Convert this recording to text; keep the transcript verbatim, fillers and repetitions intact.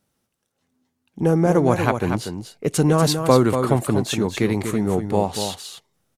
No matter what happens, it's a nice vote of confidence you're getting from your boss.